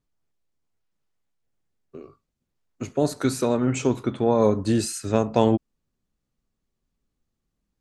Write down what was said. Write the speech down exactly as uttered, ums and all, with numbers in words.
Je pense que c'est la même chose que toi, dix, vingt ans.